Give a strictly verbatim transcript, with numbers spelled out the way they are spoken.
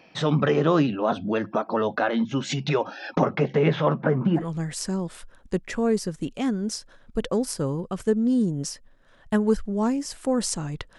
sombrero y lo has vuelto a colocar en su sitio porque te he sorprendido. On ourselves the choice of the ends, but also of the means, and with wise foresight